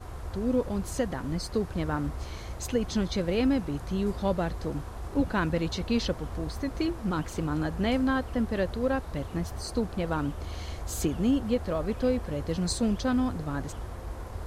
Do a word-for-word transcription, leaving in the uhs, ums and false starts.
temperaturu od sedamnaest stupnjeva. Slično će vrijeme biti i u Hobartu. U Kamberi će kiša popustiti, maksimalna dnevna temperatura petnaest stupnjeva. Sidney vjetrovito i pretežno sunčano dvadeset